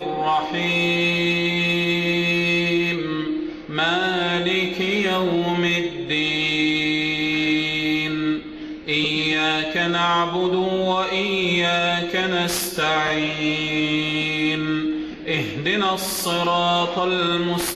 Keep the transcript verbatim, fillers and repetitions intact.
الرحيم مالك يوم الدين إياك نعبد وإياك نستعين اهدنا الصراط المستقيم